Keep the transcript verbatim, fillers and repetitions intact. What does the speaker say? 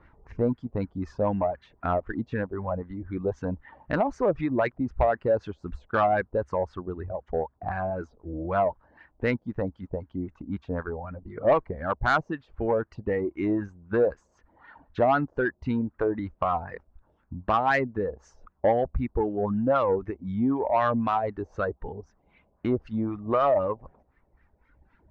thank you, thank you so much uh, for each and every one of you who listen. And also, if you like these podcasts or subscribe, that's also really helpful as well. Thank you, thank you, thank you to each and every one of you. Okay, our passage for today is this. John thirteen thirty-five. By this, all people will know that you are my disciples, if you love